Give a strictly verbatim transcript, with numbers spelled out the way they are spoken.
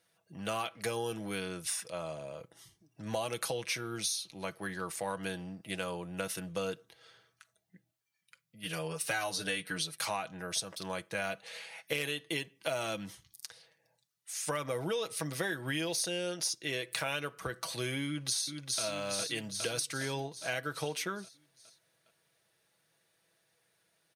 not going with uh, monocultures, like where you're farming, you know, nothing but, you know, a thousand acres of cotton or something like that. And it, it, um, from a real, from a very real sense, it kind of precludes uh, industrial agriculture.